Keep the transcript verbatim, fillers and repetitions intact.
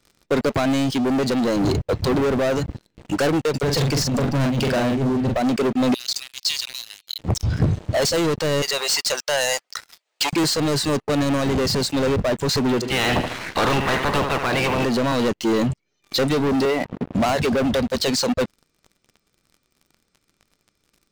पर तो पानी की बूंदें जम जाएंगी और थोड़ी देर बाद गर्म टेम्परेचर के संपर्क में आने के कारण ये बूंदें पानी के रूप में ग्लास में नीचे जमा जाएंगी। ऐसा ही होता है जब एसी चलता है, क्योंकि उस समय उसमें उत्पन्न होने वाली गैसें उसमें लगे पाइपों से गुजरती है और उन पाइपों के ऊपर पानी की बूंदें जमा हो जाती है। जब ये बूंदें बाहर के गर्म टेम्परेचर के संपर्क